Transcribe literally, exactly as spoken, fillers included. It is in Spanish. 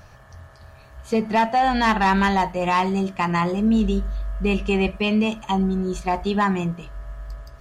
Se trata de una rama lateral del canal de Midi del que depende administrativamente.